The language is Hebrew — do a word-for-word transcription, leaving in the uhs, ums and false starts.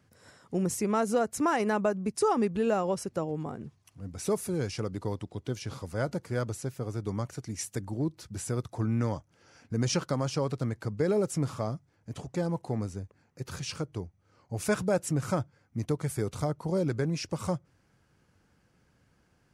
ומשימה זו עצמה אינה בת ביצוע מבלי להרוס את הרומן. בסוף של הביקורת הוא כותב שחוויית הקריאה בספר הזה דומה קצת להסתגרות בסרט קולנוע. למשך כמה שעות אתה מקבל על עצמך את חוקי המקום הזה, את חשכתו. הופך בעצמך מתוקף היותך הקורא לבן משפחה.